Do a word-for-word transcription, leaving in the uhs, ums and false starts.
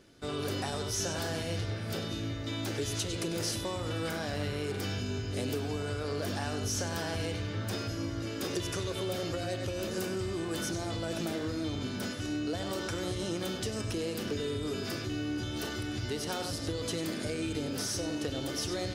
Outside is taking us for a ride, and the world outside is colorful and bright, but ooh, it's not like my room, landlord green and Turkic blue. This house is built in eighty something, and what's rent